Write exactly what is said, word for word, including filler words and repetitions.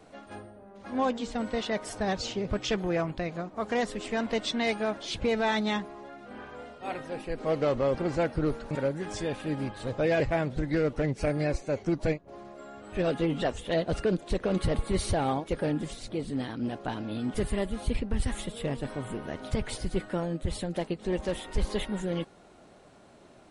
Młodzi są też jak starsi, potrzebują tego okresu świątecznego, śpiewania. Bardzo się podobał, to za krótko. Tradycja się liczy. To ja jechałem z drugiego końca miasta tutaj. Przychodzę już zawsze, odkąd te koncerty są, te koncerty wszystkie znam na pamięć. Te tradycje chyba zawsze trzeba zachowywać. Teksty tych koncertów są takie, które też, też coś mówią.